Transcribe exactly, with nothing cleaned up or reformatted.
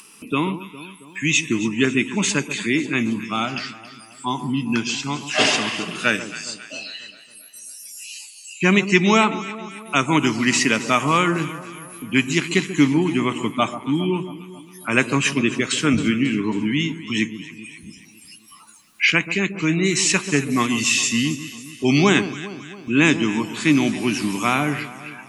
puisque vous lui avez consacré un ouvrage en mille neuf cent soixante-treize. Permettez-moi, avant de vous laisser la parole, de dire quelques mots de votre parcours à l'attention des personnes venues aujourd'hui vous écouter. Chacun connaît certainement ici, au moins, l'un de vos très nombreux ouvrages